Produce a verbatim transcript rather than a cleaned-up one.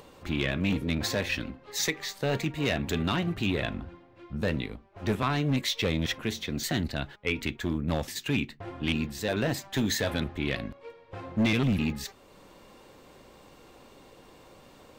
p m evening session, six thirty p m to nine p m Venue, Divine Exchange Christian Center, eighty-two North Street, Leeds, L S two seven p m near Leeds.